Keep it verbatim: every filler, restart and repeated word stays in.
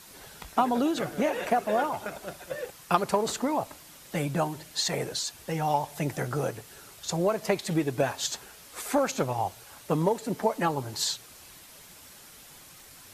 I'm a loser. Yeah, capital L. I'm a total screw-up. They don't say this. They all think they're good. So what it takes to be the best. First of all, the most important elements